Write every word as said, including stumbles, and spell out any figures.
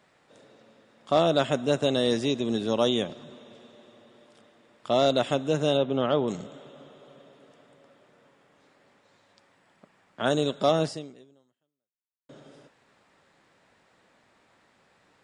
قال حدثنا يزيد بن زريع قال حدثنا ابن عون عن القاسم